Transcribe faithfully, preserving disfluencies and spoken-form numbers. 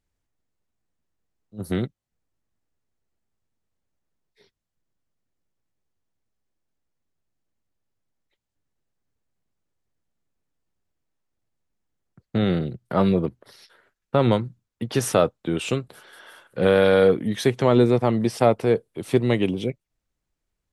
Hı hı. Hmm, anladım. Tamam. iki saat diyorsun. Ee, yüksek ihtimalle zaten bir saate firma gelecek.